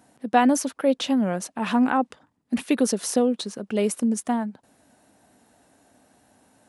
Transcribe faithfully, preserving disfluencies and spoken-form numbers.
The banners of great generals are hung up, and figures of soldiers are placed in the stand.